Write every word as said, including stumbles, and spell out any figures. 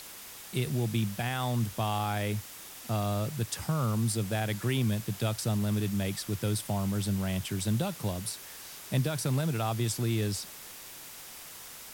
it will be bound by uh, the terms of that agreement that Ducks Unlimited makes with those farmers and ranchers and duck clubs. And Ducks Unlimited obviously is